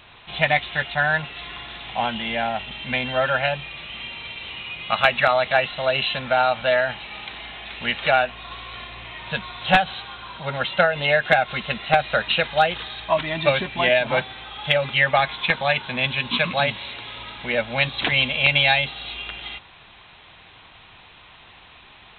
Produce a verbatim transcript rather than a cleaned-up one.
hit extra turn on the uh, main rotor head. A hydraulic isolation valve there. We've got to test, when we're starting the aircraft, we can test our chip lights. Oh, the engine both, chip lights? Yeah, uh-huh. both tail gearbox chip lights and engine chip lights. We have windscreen anti-ice